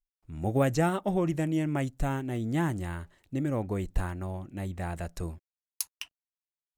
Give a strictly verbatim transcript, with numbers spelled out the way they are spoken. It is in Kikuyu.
mũgwanja ũhũrithanie maita na inyanya nĩ mĩrongo ĩtano na ithathatũ.